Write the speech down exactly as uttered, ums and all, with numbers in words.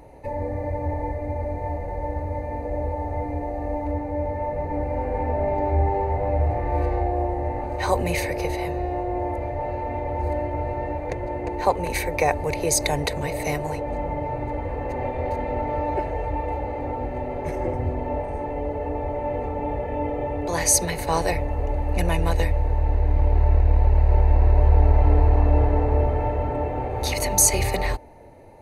Help me forgive him. Help me forget what he's done to my family. Bless my father and my mother. Keep them safe and healthy.